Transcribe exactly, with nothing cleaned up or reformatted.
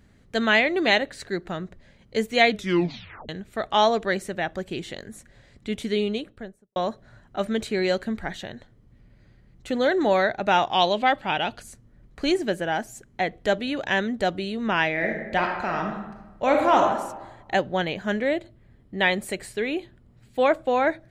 The Meyer pneumatic screw pump is the ideal for all abrasive applications due to the unique principle of material compression. To learn more about all of our products, please visit us at w m w meyer dot com or call us at one eight hundred, nine six three, four four